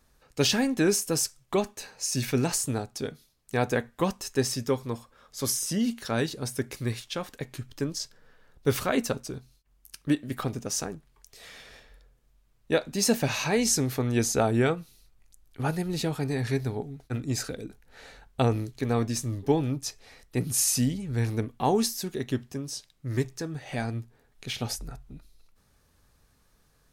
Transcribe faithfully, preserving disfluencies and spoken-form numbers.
Da scheint es, dass Gott sie verlassen hatte. Ja, der Gott, der sie doch noch so siegreich aus der Knechtschaft Ägyptens befreit hatte. Wie, wie konnte das sein? Ja, diese Verheißung von Jesaja war nämlich auch eine Erinnerung an Israel, an genau diesen Bund, den sie während dem Auszug Ägyptens mit dem Herrn geschlossen hatten.